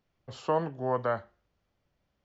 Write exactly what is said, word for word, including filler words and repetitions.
сон года